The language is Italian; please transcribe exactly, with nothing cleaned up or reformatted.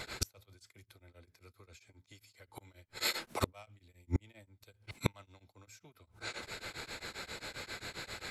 è stato descritto nella letteratura scientifica come probabile, imminente, ma non conosciuto.